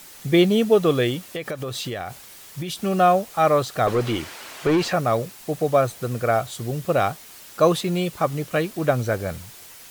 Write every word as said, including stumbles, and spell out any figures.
बेनि बदलै एकादशीआ विष्णुनाव आरज गाबोदि बै सानाव उपवास दोनग्रा सुबुंफोरा गावसिनि फाफनिफ्राय उदां जागोन।